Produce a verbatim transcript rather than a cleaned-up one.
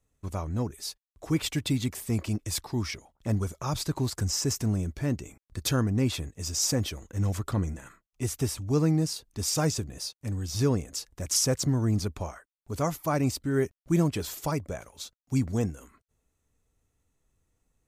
without notice. Quick strategic thinking is crucial, and with obstacles consistently impending, determination is essential in overcoming them. It's this willingness, decisiveness, and resilience that sets Marines apart. With our fighting spirit, we don't just fight battles, we win them.